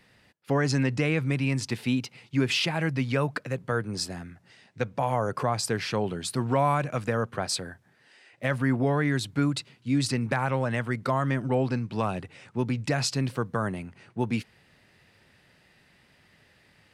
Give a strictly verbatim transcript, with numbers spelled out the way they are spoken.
For as in the day of Midian's defeat, you have shattered the yoke that burdens them, the bar across their shoulders, the rod of their oppressor. Every warrior's boot used in battle and every garment rolled in blood will be destined for burning, will be